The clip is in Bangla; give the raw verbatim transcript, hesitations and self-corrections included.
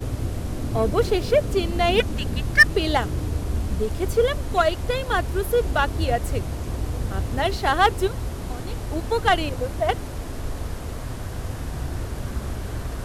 অবশেষে চেন্নাইয়ের টিকিটটা পেলাম। দেখেছিলাম কয়েকটাই মাত্র সিট বাকি আছে। আপনার সাহায্য অনেক উপকারী এলো স্যার।